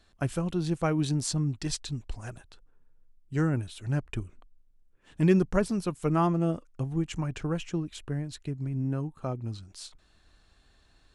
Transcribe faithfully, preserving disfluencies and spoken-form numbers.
I felt as if I was in some distant planet, Uranus or Neptune, and in the presence of phenomena of which my terrestrial experience gave me no cognizance.